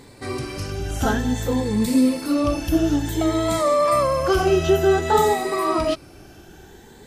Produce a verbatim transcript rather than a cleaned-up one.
三送一个夫君，盖这个刀马。